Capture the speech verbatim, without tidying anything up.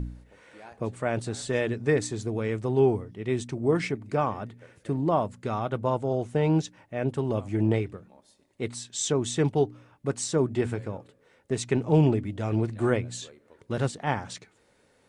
Pope Francis said, "This is the way of the Lord. It is to worship God, to love God above all things, and to love your neighbor. It's so simple, but so difficult. This can only be done with grace. Let us ask